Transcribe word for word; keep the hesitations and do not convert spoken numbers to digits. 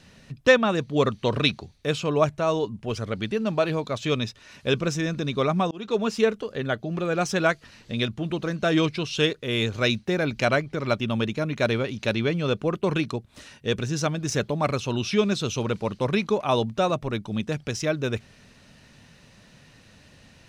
Tema de Puerto Rico, eso lo ha estado pues repitiendo en varias ocasiones el presidente Nicolás Maduro, y como es cierto, en la cumbre de la CELAC, en el punto treinta y ocho, se eh, reitera el carácter latinoamericano y, caribe, y caribeño de Puerto Rico, eh, precisamente se toman resoluciones sobre Puerto Rico adoptadas por el Comité Especial de Desarrollo